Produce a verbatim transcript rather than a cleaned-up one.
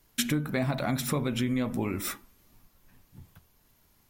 Stück Wer hat Angst vor Virginia Woolf?